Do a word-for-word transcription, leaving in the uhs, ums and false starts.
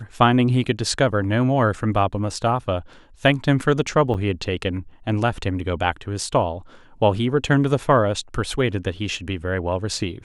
finding he could discover no more from Baba Mustapha, thanked him for the trouble he had taken, and left him to go back to his stall, while he returned to the forest, persuaded that he should be very well received.